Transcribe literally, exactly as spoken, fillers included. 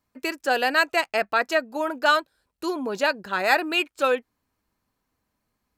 खातीर चलना त्या यॅपाचे गूण गावन तूं म्हज्या घायार मीठ चोड